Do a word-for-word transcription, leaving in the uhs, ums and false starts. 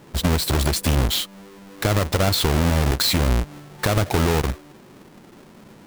nuestros destinos. Cada trazo una elección, cada color